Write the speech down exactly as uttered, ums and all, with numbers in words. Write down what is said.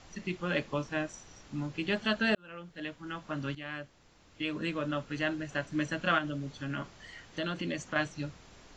ese tipo de cosas. Como que yo trato de durar un teléfono cuando ya digo, digo no, pues ya me está, me está trabando mucho, ¿no? Ya no tiene espacio.